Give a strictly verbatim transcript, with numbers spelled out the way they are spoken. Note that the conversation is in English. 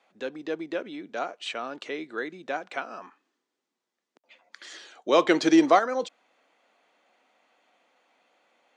w w w dot sean k grady dot com. Welcome to the Environmental